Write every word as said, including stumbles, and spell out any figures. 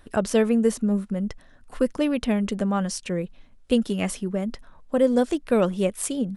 observing this movement, quickly returned to the monastery, thinking as he went what a lovely girl he had seen.